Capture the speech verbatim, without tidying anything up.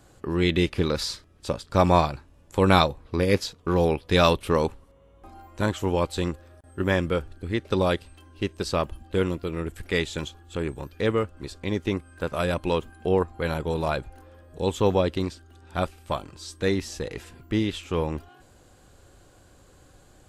ridiculous. Just come on. For now, let's roll the outro. Thanks for watching. Remember to hit the like, hit the sub, turn on the notifications so you won't ever miss anything that I upload or when I go live. Also Vikings, have fun, stay safe, be strong.